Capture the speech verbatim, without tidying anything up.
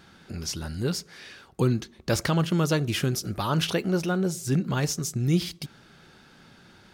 des Landes. Und das kann man schon mal sagen, die schönsten Bahnstrecken des Landes sind meistens nicht die